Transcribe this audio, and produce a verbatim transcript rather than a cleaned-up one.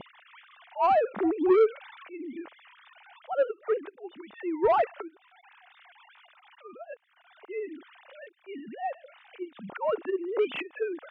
I believe one of the principles we see right from is that is God's initiative